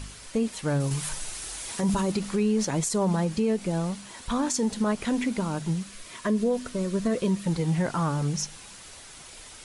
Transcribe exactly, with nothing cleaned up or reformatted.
They throve, and by degrees I saw my dear girl pass into my country garden and walk there with her infant in her arms.